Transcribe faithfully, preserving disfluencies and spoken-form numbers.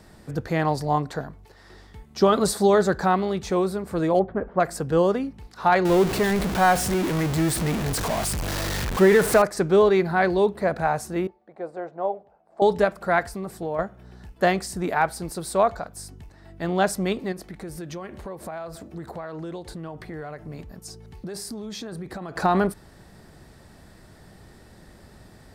of the panels long term. Jointless floors are commonly chosen for the ultimate flexibility, high load carrying capacity, and reduced maintenance costs. Greater flexibility and high load capacity because there's no full depth cracks in the floor thanks to the absence of saw cuts, and less maintenance because the joint profiles require little to no periodic maintenance. This solution has become a common